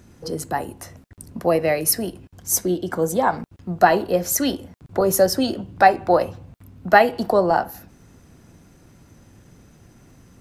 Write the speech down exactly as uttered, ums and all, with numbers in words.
is bite. Boy very sweet. Sweet equals yum. Bite if sweet. Boy so sweet, bite boy. Bite equal love.